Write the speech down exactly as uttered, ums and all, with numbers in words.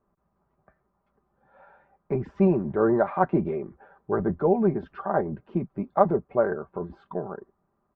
A scene during a hockey game where the goalie is trying to keep the other player from scoring.